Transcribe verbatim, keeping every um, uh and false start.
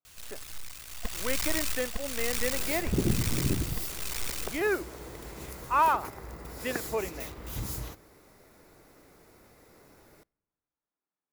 Wicked and sinful men didn't get him. You, I, didn't put him there.